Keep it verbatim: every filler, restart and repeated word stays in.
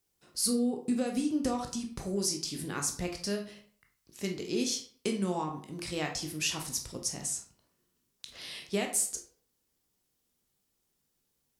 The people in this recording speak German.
so überwiegen doch die positiven Aspekte, finde ich, enorm im kreativen Schaffensprozess. Jetzt